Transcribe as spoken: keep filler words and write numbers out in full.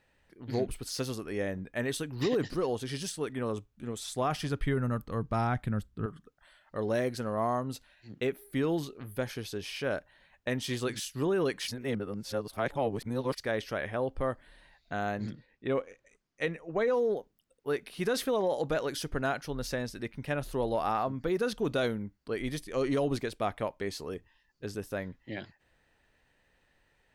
ropes with scissors at the end, and it's like really brutal. So she's just like, you know, there's, you know, slashes appearing on her, her back and her, her her legs and her arms. It feels vicious as shit, and she's like really like named it themselves. I call with Neil. This guy's trying to help her, and you know, and while like he does feel a little bit like supernatural in the sense that they can kind of throw a lot at him, but he does go down. Like he just he always gets back up. Basically, is the thing. Yeah.